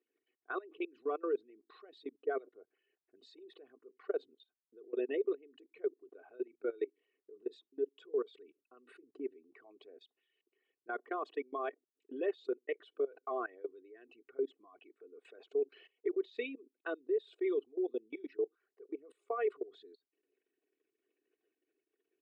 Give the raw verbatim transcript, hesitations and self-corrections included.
Alan King's runner is an impressive galloper and seems to have the presence that will enable him to cope with the hurly-burly of this notoriously unforgiving contest. Now, casting my less than expert eye over the anti-post market for the festival, it would seem, and this feels more than usual, that we have five horses